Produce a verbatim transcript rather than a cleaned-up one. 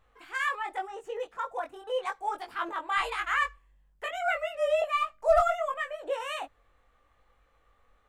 ถ้ามันจะมีชีวิตครอบครัวที่ดีแล้วกูจะทำทำไมล่ะฮะก็นี่มันไม่ดีไงกูรู้อยู่ว่ามันไม่ดี